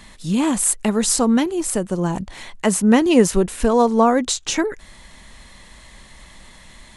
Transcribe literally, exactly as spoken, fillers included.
"Yes, ever so many," said the lad. "As many as would fill a large church."